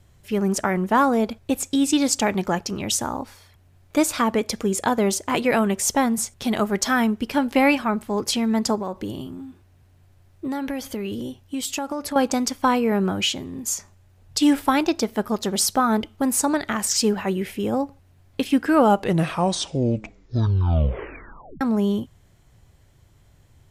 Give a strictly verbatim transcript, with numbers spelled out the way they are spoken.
feelings are invalid, it's easy to start neglecting yourself. This habit to please others at your own expense can over time become very harmful to your mental well-being. Number three, you struggle to identify your emotions. Do you find it difficult to respond when someone asks you how you feel? If you grew up in a household or no family,